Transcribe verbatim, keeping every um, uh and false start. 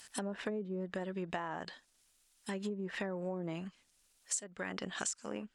I'm afraid you had better be bad. I give you fair warning," said Brandon huskily.